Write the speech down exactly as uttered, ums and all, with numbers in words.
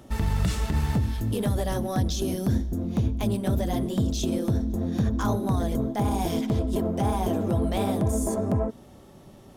You know that I want you, and you know that I need you. I want it bad, you bad romance.